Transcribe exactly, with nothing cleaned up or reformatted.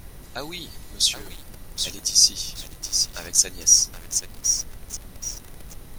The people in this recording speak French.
Ah oui, monsieur, elle est ici, avec sa nièce.